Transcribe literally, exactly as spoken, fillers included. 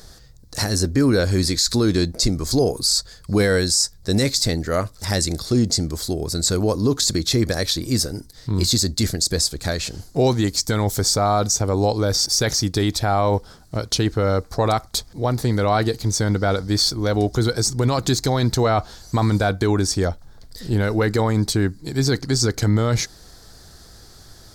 has a builder who's excluded timber floors, whereas the next tenderer has included timber floors. And so what looks to be cheaper actually isn't. Mm. It's just a different specification. All the external facades have a lot less sexy detail, a cheaper product. One thing that I get concerned about at this level, because we're not just going to our mum and dad builders here. You know, we're going to, this is a, this is a commercial